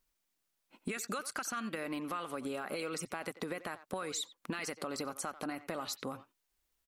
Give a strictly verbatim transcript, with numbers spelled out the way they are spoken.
Jos Gotska Sandönin valvojia ei olisi päätetty vetää pois, naiset olisivat saattaneet pelastua.